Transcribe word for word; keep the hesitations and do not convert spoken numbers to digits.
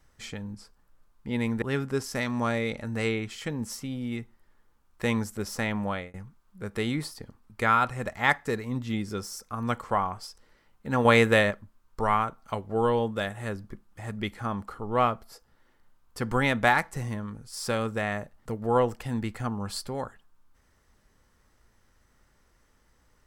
meaning they live the same way and they shouldn't see things the same way that they used to. God had acted in Jesus on the cross in a way that brought a world that has had become corrupt to bring it back to him so that the world can become restored.